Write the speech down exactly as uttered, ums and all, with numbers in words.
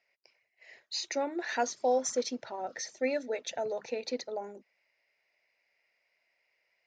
Strum has four city parks, three of which are located along the